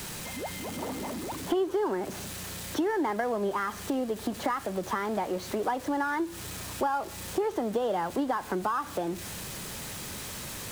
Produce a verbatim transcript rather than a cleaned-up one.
Hey Zoomers, do you remember when we asked you to keep track of the time that your streetlights went on? Well, here's some data we got from Boston.